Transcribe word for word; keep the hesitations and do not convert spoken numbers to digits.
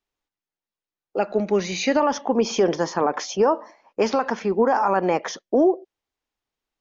La composició de les comissions de selecció és la que figura a l'annex u.